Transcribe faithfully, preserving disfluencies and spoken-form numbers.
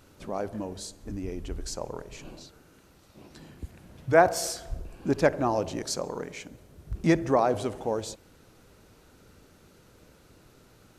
thrive most in the age of accelerations. That's the technology acceleration. It drives, of course,